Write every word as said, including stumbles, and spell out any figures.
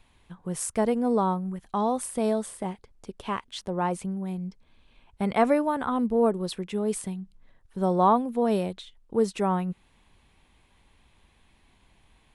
was scudding along with all sails set to catch the rising wind, and everyone on board was rejoicing, for the long voyage was drawing